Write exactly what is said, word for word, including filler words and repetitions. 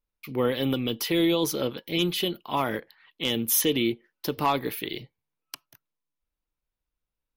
were in the materials of ancient art and city topography.